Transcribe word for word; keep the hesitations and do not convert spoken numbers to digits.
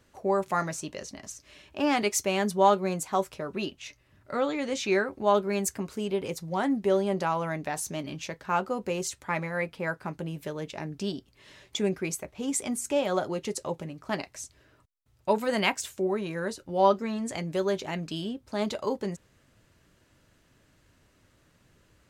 core pharmacy business and expands Walgreens' healthcare reach. Earlier this year, Walgreens completed its one billion dollars investment in Chicago-based primary care company VillageMD to increase the pace and scale at which it's opening clinics. Over the next four years, Walgreens and VillageMD plan to open